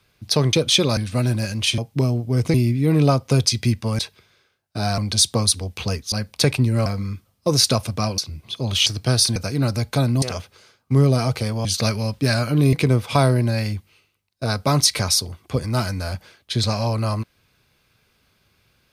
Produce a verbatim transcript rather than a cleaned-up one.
talking to Sheila, who's running it, and she, well, we're thinking you're only allowed thirty people uh, on disposable plates, like taking your um, other stuff about and all the shit to the person that, you know, the kind of normal yeah. stuff. And we were like, okay, well, she's like, well, yeah, only kind of hiring a uh, bouncy castle, putting that in there. She's like, oh no, I'm